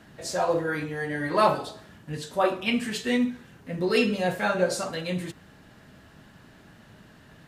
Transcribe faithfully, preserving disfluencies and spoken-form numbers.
at salivary and urinary levels. And it's quite interesting, and believe me, I found out something interesting.